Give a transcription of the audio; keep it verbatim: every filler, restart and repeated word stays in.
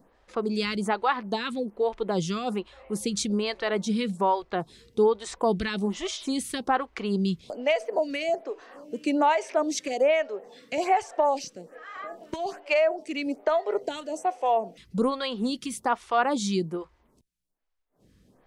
Familiares aguardavam o corpo da jovem, o sentimento era de revolta. Todos cobravam justiça para o crime. Nesse momento, o que nós estamos querendo é resposta. Por que um crime tão brutal dessa forma? Bruno Henrique está foragido.